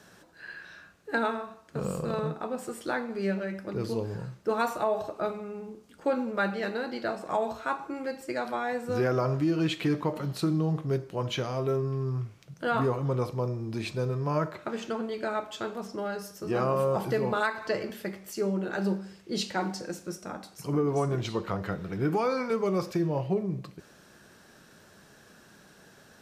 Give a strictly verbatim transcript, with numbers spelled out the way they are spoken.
Ja, das, äh, äh, aber es ist langwierig. Und du, du hast auch ähm, Kunden bei dir, ne, die das auch hatten, witzigerweise. Sehr langwierig, Kehlkopfentzündung mit bronchialem, ja. wie auch immer das man sich nennen mag. Habe ich noch nie gehabt, scheint was Neues zu sein. Ja, auf, auf dem Markt der Infektionen. Also ich kannte es bis dato. Aber wir wollen ja nicht über Krankheiten reden. Wir wollen über das Thema Hund reden.